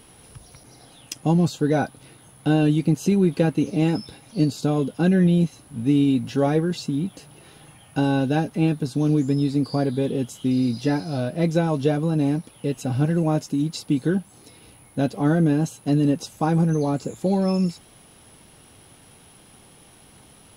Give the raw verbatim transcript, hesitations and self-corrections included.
Almost forgot. Uh, you can see we've got the amp installed underneath the driver seat. Uh, that amp is one we've been using quite a bit. It's the ja uh, Exile Javelin amp. It's one hundred watts to each speaker. That's R M S, and then it's five hundred watts at four ohms